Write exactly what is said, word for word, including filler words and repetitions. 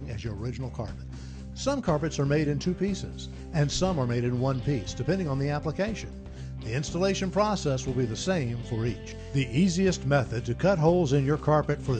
as your original carpet. Some carpets are made in two pieces, and some are made in one piece, depending on the application. The installation process will be the same for each. The easiest method to cut holes in your carpet for